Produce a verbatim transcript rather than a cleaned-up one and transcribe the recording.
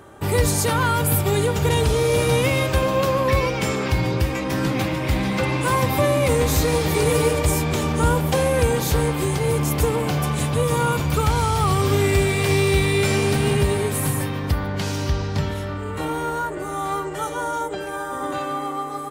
Захищав свою країну, а ви живіть, а ви живіть тут, як колись. Мамо, мамо.